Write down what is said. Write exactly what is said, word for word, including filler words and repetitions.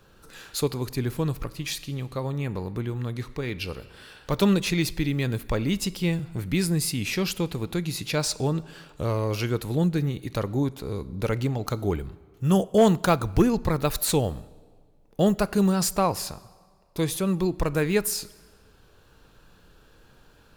Сотовых телефонов практически ни у кого не было, были у многих пейджеры. Потом начались перемены в политике, в бизнесе, еще что-то. В итоге сейчас он э, живет в Лондоне и торгует э, дорогим алкоголем. Но он как был продавцом, он так им и остался. То есть он был продавец